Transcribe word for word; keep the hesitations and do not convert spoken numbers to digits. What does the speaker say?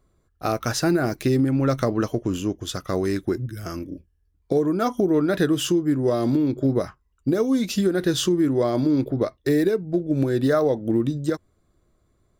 Akasana akeememula kabulako kuzuukusa kaweekwe eggangu. Olunaku lwonna terusuubirwamu nkuba, ne wiiki yonna tesuubirwamu nkuba, era ebbugumu erya waggulu lijja